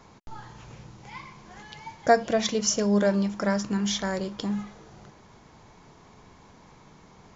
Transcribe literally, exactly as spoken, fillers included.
как прошли все уровни в красном шарике